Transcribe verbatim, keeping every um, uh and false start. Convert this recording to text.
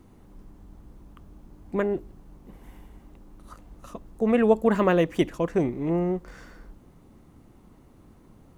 มันกูไม่รู้ว่ากูทำอะไรผิดเขาถึง